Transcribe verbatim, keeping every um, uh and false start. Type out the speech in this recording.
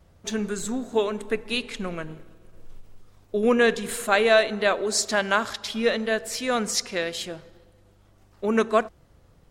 Besuche und Begegnungen, ohne die Feier in der Osternacht hier in der Zionskirche, ohne Gott